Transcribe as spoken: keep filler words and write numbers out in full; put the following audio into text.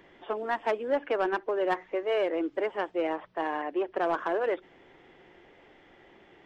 Son unas ayudas que van a poder acceder empresas de hasta diez trabajadores.